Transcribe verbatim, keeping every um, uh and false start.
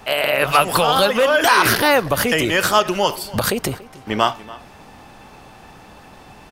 מה קורה בנחם? בכיתי. עיניך אדומות. בכיתי. ממה?